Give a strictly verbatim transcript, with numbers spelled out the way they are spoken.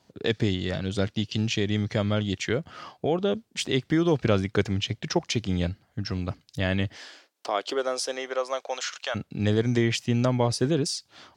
epey iyi yani. Özellikle ikinci çeyreği mükemmel geçiyor. Orada işte Ekpeyudov biraz dikkatimi çekti. Çok çekingen hücumda. Yani takip eden seneyi birazdan konuşurken nelerin değiştiğinden bahsederiz.